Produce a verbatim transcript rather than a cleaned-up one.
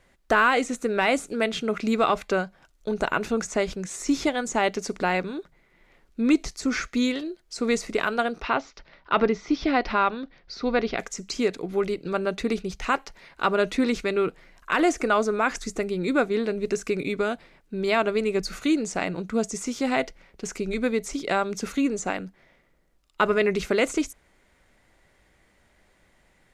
Da ist es den meisten Menschen noch lieber, auf der unter Anführungszeichen sicheren Seite zu bleiben, mitzuspielen, so wie es für die anderen passt, aber die Sicherheit haben, so werde ich akzeptiert, obwohl die man natürlich nicht hat, aber natürlich, wenn du alles genauso machst, wie es dein Gegenüber will, dann wird das Gegenüber mehr oder weniger zufrieden sein und du hast die Sicherheit, das Gegenüber wird sich, ähm, zufrieden sein. Aber wenn du dich verletzlich